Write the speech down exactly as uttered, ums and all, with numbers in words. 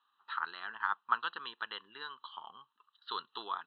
ผ่านแล้วนะครับมันก็จะมีประเด็นเรื่องของส่วนตัว